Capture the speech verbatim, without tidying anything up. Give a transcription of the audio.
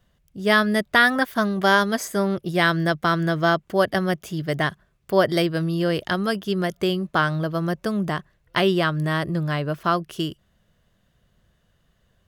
ꯌꯥꯝꯅ ꯇꯥꯡꯅ ꯐꯪꯕ ꯑꯃꯁꯨꯡ ꯌꯥꯝꯅ ꯄꯥꯝꯅꯕ ꯄꯣꯠ ꯑꯃ ꯊꯤꯕꯗ ꯄꯣꯠ ꯂꯩꯕ ꯃꯤꯑꯣꯏ ꯑꯃꯒꯤ ꯃꯇꯦꯡ ꯄꯥꯡꯂꯕ ꯃꯇꯨꯡꯗ ꯑꯩ ꯌꯥꯝꯅ ꯅꯨꯡꯉꯥꯏꯕ ꯐꯥꯎꯈꯤ꯫